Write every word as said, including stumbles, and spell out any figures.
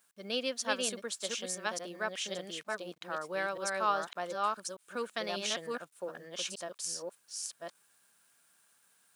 The natives have a superstition that the eruption of the Varvitar was caused by the profanation of foreign footsteps.